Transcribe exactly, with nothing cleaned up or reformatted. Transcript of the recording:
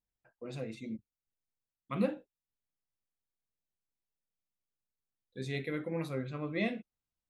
Por esa edición. ¿Mande? Entonces sí hay que ver cómo nos organizamos bien.